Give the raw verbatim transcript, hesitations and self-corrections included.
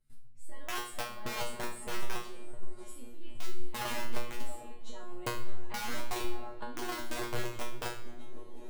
सर्वात सर्वात समस्या म्हणजे सिफिलिस, ज्यामुळे